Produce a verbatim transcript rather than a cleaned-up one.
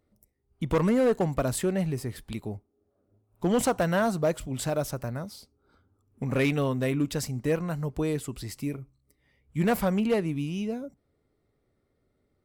Y por medio de comparaciones les explicó cómo Satanás va a expulsar a Satanás. Un reino donde hay luchas internas no puede subsistir, y una familia dividida